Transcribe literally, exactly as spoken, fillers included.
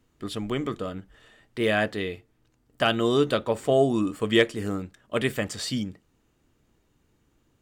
som Wimbledon, det er, at øh, der er noget, der går forud for virkeligheden, og det er fantasien.